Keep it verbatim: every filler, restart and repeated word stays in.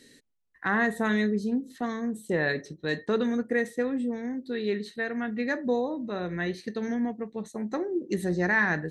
Ah, são amigos de infância. Tipo, é- todo mundo cresceu junto e eles tiveram uma briga boba, mas que tomou uma proporção tão exagerada,